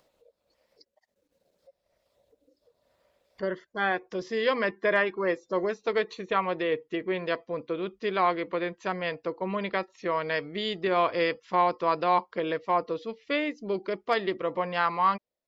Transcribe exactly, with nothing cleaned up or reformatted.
Perfetto, sì, io metterei questo, questo che ci siamo detti, quindi appunto tutti i loghi, potenziamento, comunicazione, video e foto ad hoc e le foto su Facebook e poi gli proponiamo anche